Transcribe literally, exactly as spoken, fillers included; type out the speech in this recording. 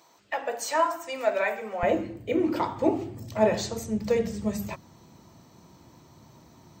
Epa, ćao svima, dragi moji. Imam kapu, a rešila sam da to ide iz moje stavljanje.